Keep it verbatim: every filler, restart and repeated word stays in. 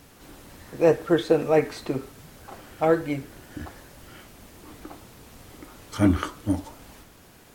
that person likes to argue.